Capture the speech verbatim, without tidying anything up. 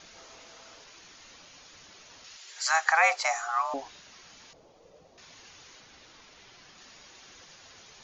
Закрыть игру.